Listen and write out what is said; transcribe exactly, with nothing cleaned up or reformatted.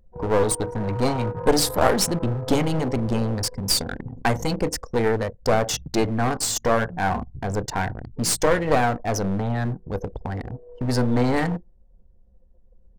grows within the game. But as far as the beginning of the game is concerned, I think it's clear that Dutch did not start out as a tyrant. He started out as a man with a plan. He was a man